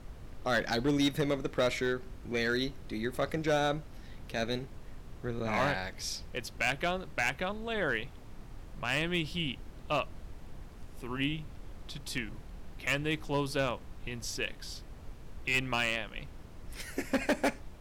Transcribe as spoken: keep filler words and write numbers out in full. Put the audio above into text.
Alright, I relieve him of the pressure. Larry, do your fucking job. Kevin, relax. Right. It's back on back on Larry. Miami Heat up three to two. Can they close out in six in Miami?